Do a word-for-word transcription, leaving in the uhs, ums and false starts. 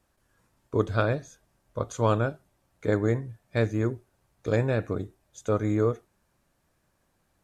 Bwdhaeth, Botswana, Gewyn, Heddiw, Glen Ebwy, Storïwr